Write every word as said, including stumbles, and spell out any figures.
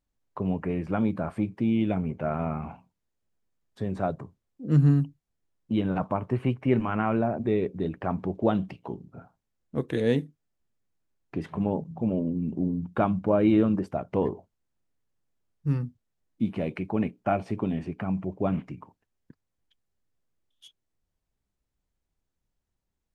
como que es la mitad ficti y la mitad sensato. Ujú. Y en la parte ficti el man habla de, del campo cuántico, ¿verdad? Ok. Que es como, como un, un campo ahí donde está todo Mm. y que hay que conectarse con ese campo cuántico.